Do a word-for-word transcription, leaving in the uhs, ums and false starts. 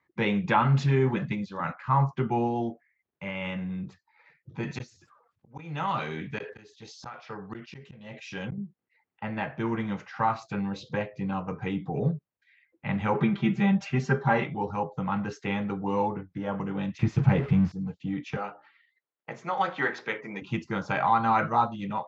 being done to, when things are uncomfortable, and that just, we know that there's just such a richer connection and that building of trust and respect in other people, and helping kids anticipate will help them understand the world and be able to anticipate things in the future. It's not like you're expecting the kid's going to say, oh no, I'd rather you not